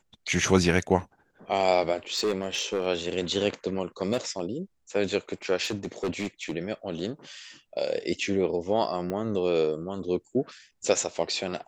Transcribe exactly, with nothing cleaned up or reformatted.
Tu choisirais quoi? Ah, bah, tu sais, moi, je choisirais directement le commerce en ligne. Ça veut dire que tu achètes des produits, que tu les mets en ligne euh, et tu les revends à moindre, moindre coût. Ça, ça fonctionne